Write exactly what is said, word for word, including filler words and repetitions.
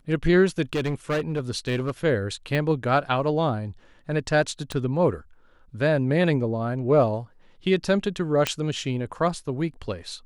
It appears that getting frightened of the state of affairs, Campbell got out a line and attached it to the motor. Then, manning the line well, he attempted to rush the machine across the weak place.